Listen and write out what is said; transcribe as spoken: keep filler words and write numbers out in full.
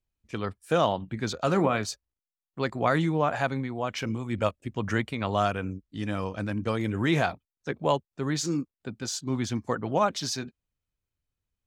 particular film, because otherwise, like, why are you having me watch a movie about people drinking a lot and, you know, and then going into rehab? It's like, well, the reason that this movie is important to watch is it